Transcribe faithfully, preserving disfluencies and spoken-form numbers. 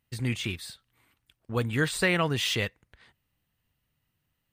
new chiefs. When you're saying all this shit,